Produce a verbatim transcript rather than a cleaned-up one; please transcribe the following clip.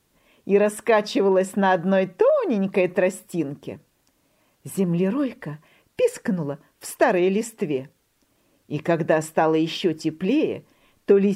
и раскачивалась на одной тоненькой тростинке. Землеройка пискнула в старой листве. И когда стало еще теплее, то